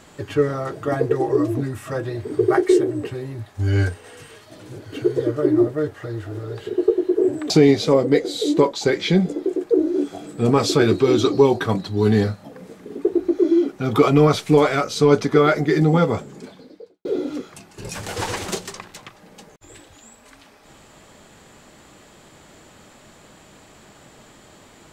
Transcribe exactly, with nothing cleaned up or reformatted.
To a granddaughter of New Freddie, back seventeen. Yeah. But, uh, yeah, very nice, very pleased with those. See inside mixed stock section, and I must say the birds look well comfortable in here. And I've got a nice flight outside to go out and get in the weather.